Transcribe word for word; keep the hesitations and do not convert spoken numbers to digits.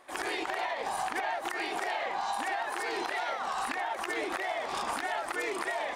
We did! Yes, we did! Yes, we did! Yes, we did! Yes, we did!